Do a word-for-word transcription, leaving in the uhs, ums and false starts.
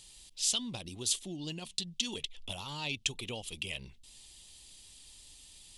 Somebody was fool enough to do it, but I took it off again.